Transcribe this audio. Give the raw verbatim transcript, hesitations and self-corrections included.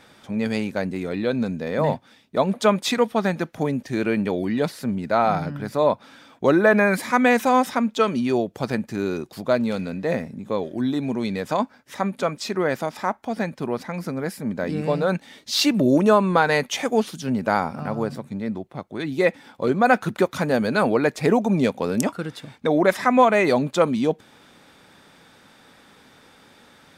정례회의가 이제 열렸는데요. 네. 영 점 칠오 퍼센트 포인트를 이제 올렸습니다. 음. 그래서 원래는 삼에서 삼 점 이오 퍼센트 구간이었는데 이거 올림으로 인해서 삼 점 칠오에서 사 퍼센트로 상승을 했습니다. 예. 이거는 십오 년 만에 최고 수준이다라고 아. 해서 굉장히 높았고요. 이게 얼마나 급격하냐면은 원래 제로 금리였거든요. 그렇죠. 근데 올해 삼월에 영 점 이오